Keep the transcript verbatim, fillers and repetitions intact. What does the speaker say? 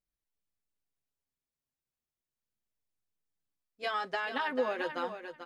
Ya derler bu arada.